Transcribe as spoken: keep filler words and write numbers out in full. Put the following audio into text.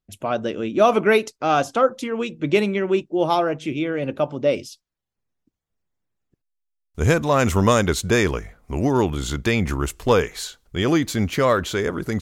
pod lately. Y'all have a great uh, start to your week, beginning your week. We'll holler at you here in a couple of days. The headlines remind us daily, the world is a dangerous place. The elites in charge say everything's